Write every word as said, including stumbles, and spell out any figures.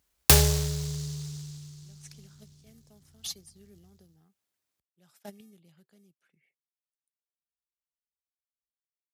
Lorsqu'ils reviennent enfin chez eux le lendemain, leur famille ne les reconnaît plus.